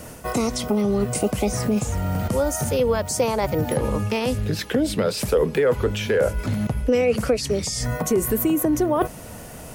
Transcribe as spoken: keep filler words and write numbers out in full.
That's what I want for Christmas. We'll see what Santa can do, okay? It's Christmas, so be of good cheer. Merry Christmas. 'Tis the season to what?